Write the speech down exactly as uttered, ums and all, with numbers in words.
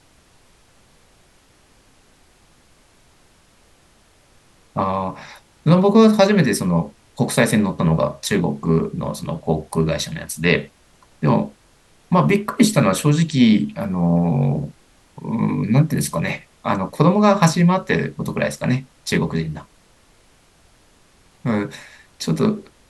ああ、僕は初めてその国際線に乗ったのが中国のその航空会社のやつで、でも、まあびっくりしたのは正直、あの、うん、なんていうんですかね。あの、子供が走り回ってることくらいですかね。中国人の。うん、ちょっと